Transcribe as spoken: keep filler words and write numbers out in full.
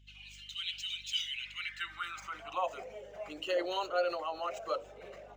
twenty-two and two, you know, twenty-two wins, twenty-two losses. In K one, I don't know how much, but